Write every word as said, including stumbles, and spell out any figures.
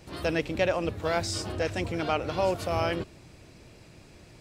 then they can get it on the press. They're thinking about it the whole time.